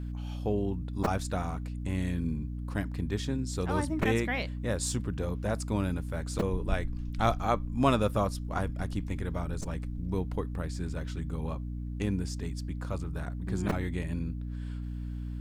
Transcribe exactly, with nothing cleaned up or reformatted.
hold livestock in cramped conditions. So those oh, I think big, that's great. Yeah, super dope. That's going in effect. So like, I, I, one of the thoughts I, I keep thinking about is like, will pork prices actually go up in the States because of that? Because mm-hmm. now you're getting